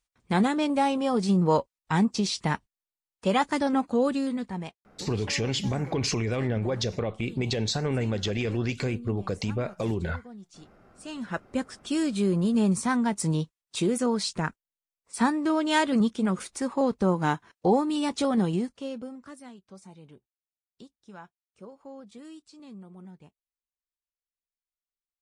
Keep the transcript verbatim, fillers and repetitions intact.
七面大明神を安置した。寺門の交流のため。Les produccions van consolidar un llenguatge propi mitjançant una imatgeria lúdica i provocativa a l'una. せんはっぴゃくきゅうじゅうにねんさんがつに鋳造した。参道にあるにきの仏宝塔が大宮町の有形文化財とされる。いっきは享保じゅういちねんのもので、